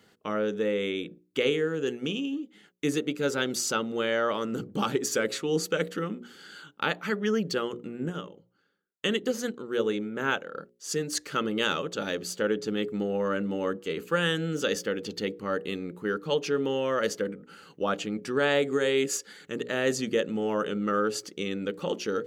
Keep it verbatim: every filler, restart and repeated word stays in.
Are they gayer than me? Is it because I'm somewhere on the bisexual spectrum? I, I really don't know. And it doesn't really matter. Since coming out, I've started to make more and more gay friends. I started to take part in queer culture more. I started watching Drag Race. And as you get more immersed in the culture,